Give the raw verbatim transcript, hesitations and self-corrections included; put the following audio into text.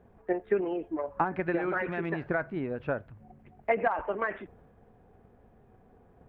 astensionismo. Anche delle ultime amministrative, certo. Esatto, ormai ci